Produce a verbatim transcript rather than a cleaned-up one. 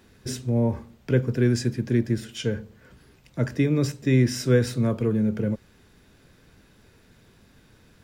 Smo preko trideset tri tisuće aktivnosti, sve su napravljene prema